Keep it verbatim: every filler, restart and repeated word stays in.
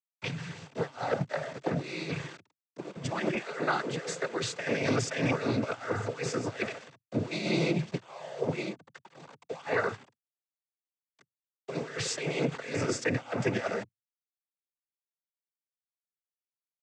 we join the other objects that were standing in the same room, but our voices like we, we choir. When we're singing praises to God together.